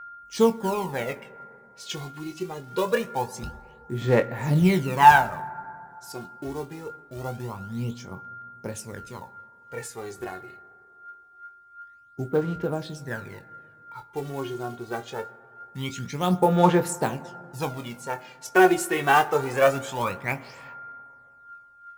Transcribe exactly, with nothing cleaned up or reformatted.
Čokoľvek, z čoho budete mať dobrý pocit, že hneď ráno som urobil, urobila niečo pre svoje telo, pre svoje zdravie. Upevní to vaše zdravie a pomôže vám to začať niečím, čo vám pomôže vstať, zobudiť sa, spraviť z tej mátohy zrazu človeka